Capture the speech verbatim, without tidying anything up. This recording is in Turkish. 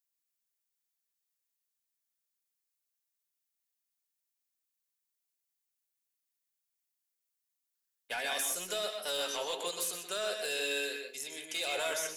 Yani aslında e, hava konusunda e, bizim ülkeyi ararsın.